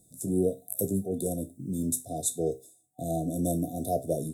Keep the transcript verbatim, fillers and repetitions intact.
through every organic means possible. Um, and then on top of that, you